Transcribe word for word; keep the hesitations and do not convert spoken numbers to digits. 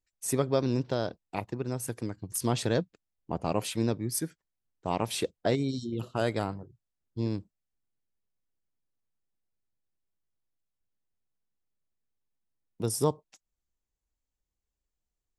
سيبك بقى من ان انت اعتبر نفسك انك ما بتسمعش راب، ما تعرفش مين ابو يوسف، تعرفش اي حاجه عن ال- مم. بالظبط.